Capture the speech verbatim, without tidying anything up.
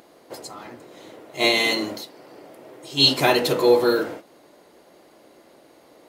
at the time, and he kind of took over